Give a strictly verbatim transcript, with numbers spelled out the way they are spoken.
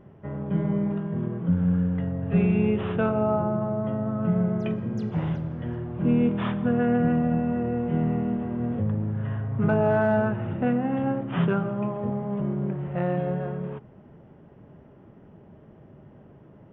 These songs each made my head's own.